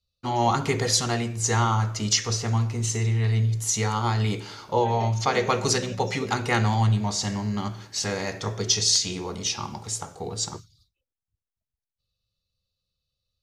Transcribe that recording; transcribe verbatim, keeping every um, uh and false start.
No, anche personalizzati, ci possiamo anche inserire le iniziali o fare qualcosa di un po' più anche anonimo se non, se è troppo eccessivo, diciamo, questa cosa.